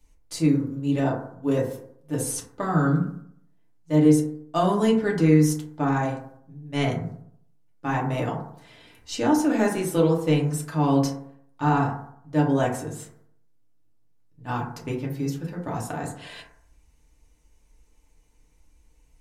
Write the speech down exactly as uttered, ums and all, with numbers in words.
to meet up with the sperm that is only produced by men, by a male. She also has these little things called uh, double X's, not to be confused with her bra size.